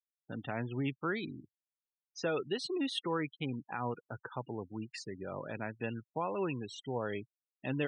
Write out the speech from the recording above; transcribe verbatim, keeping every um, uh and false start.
Sometimes we freeze. So this news story came out a couple of weeks ago, and I've been following the story, and there